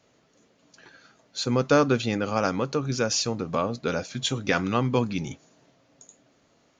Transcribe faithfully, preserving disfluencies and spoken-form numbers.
Ce moteur deviendra la motorisation de base de la future gamme Lamborghini.